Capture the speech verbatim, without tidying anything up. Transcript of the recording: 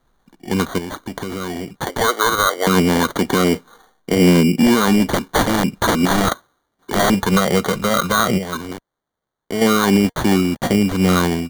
interface because I, to get rid of that one, I have to go, and either I need to change to not, I need to not look at that, that one, or I need to change my